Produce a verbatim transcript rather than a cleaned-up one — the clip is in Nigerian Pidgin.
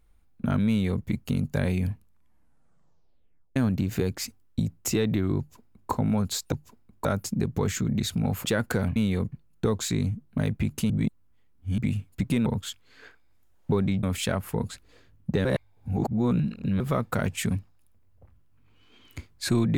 Na me your pikin tie you. On the vex, he tear the rope, comot, stop, start the pursue the small jackal. Me your dog say my pikin be be pikin fox, body of sharp fox. Them who won't never catch you. So